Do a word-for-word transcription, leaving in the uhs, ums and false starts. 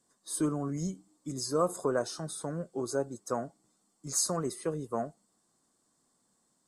Selon lui, ils offrent la chanson aux habitants, ils sont les survivants.